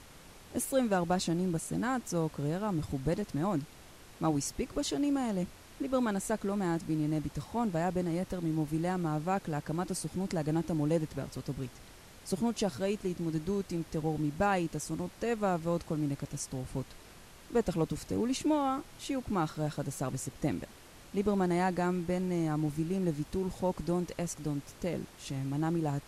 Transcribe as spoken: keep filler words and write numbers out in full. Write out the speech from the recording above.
עשרים וארבע שנים בסנאט זו קריירה מכובדת מאוד. מה הוא הספיק בשנים האלה? ליברמן עסק לא מעט בענייני ביטחון והיה בין היתר ממובילי המאבק להקמת הסוכנות להגנת המולדת בארצות הברית. סוכנות שאחראית להתמודדות עם טרור מבית, אסונות טבע ועוד כל מיני קטסטרופות. בטח לא תופתעו לשמוע שהיא הוקמה אחרי אחד עשר בספטמבר. ליברמן היה גם בין המובילים לביטול חוק Don't Ask Don't Tell, שמנע מלהטיל